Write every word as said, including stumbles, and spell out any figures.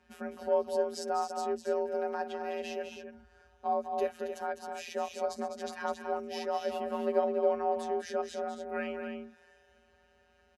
different clubs and start to build an imagination of different types of shots. Let's not just have one shot if you've only got one or two shots around the green.